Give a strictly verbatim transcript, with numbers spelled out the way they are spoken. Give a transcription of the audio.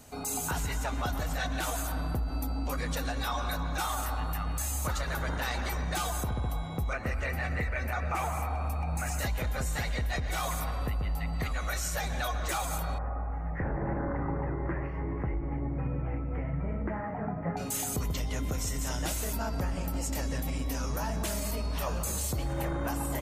I see some others that know. Put your children on the throne. Watching everything you know. But they didn't even know both. Mistaken for saying they go. Ignorance ain't no joke. Voices all up in my brain is telling me the right way to go. You speak about